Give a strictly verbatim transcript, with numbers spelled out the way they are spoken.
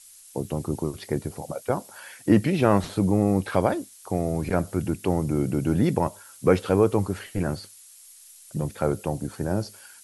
en tant que coach qualité formateur. Et puis, j'ai un second travail. Quand j'ai un peu de temps de, de, de libre, bah, je travaille en tant que freelance. Donc, je travaille en tant que freelance